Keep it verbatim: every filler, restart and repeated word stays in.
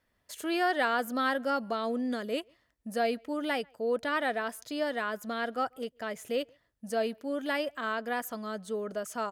राष्ट्रिय राजमार्ग बाउन्नले जयपुरलाई कोटा र राष्ट्रिय राजमार्ग एक्काइसले जयपुरलाई आगरासँग जोड्दछ।